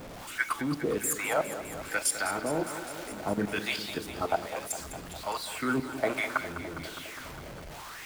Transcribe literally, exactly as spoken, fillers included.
Ich begrüße es sehr, dass darauf in einem Bericht des Parlaments ausführlich eingegangen wird.